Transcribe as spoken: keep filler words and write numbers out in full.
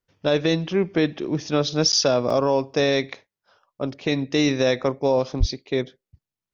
Wna i fynd rhywbryd wythnos nesaf ar ôl deg ond cyn deuddeg o'r gloch yn sicr.